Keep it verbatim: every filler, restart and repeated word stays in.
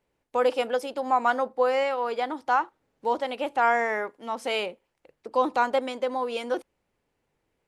Por ejemplo, si tu mamá no puede o ella no está, vos tenés que estar, no sé, constantemente moviendo.